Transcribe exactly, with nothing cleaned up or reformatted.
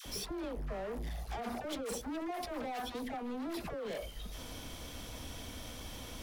Cinécole, un projet cinématographique en milieu scolaire.